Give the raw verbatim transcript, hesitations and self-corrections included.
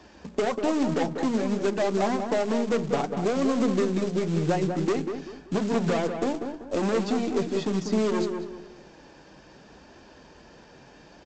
Total documents that are now forming the backbone of the buildings we design today with regard to energy efficiency.